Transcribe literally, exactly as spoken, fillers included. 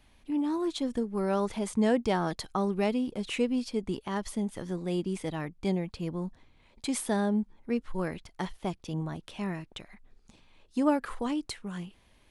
Your knowledge of the world has no doubt already attributed the absence of the ladies at our dinner table to some report affecting my character. You are quite right.